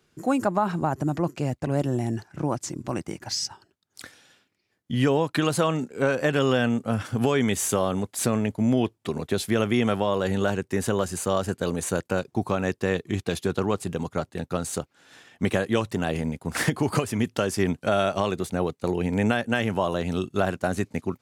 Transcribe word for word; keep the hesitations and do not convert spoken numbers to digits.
Kuinka vahvaa tämä blokkiajattelu edelleen Ruotsin politiikassa on? Joo, kyllä se on edelleen voimissaan, mutta se on niin kuin muuttunut. Jos vielä viime vaaleihin lähdettiin sellaisissa asetelmissa, että kukaan ei tee yhteistyötä ruotsidemokraattien kanssa, mikä johti näihin niin kuin kuukausimittaisiin ää, hallitusneuvotteluihin, niin nä, näihin vaaleihin lähdetään sitten niin kuin